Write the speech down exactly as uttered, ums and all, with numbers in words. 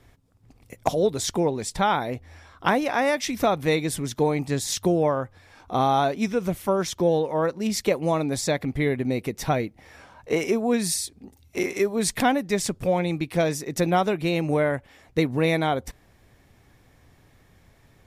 hold a scoreless tie. I, I actually thought Vegas was going to score uh, either the first goal or at least get one in the second period to make it tight. It, it was it, it was kind of disappointing because it's another game where they ran out of time.